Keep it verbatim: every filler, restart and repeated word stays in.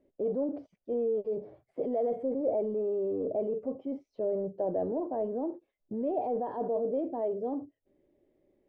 Et donc, ce qui est- c'est- la, la série, elle est, elle est focus sur une histoire d'amour, par exemple, mais elle va aborder, par exemple,